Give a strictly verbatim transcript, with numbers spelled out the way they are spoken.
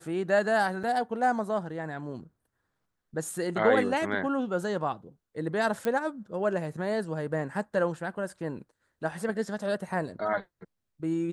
ايه. ده ده ده كلها مظاهر يعني عموما. بس اللي جوه ايوه اللعب تمام. كله بيبقى زي بعضه، اللي بيعرف يلعب هو اللي هيتميز وهيبان حتى لو مش معاك ولا سكن. لو حسابك لسه فاتح دلوقتي حالا، ايوه بي-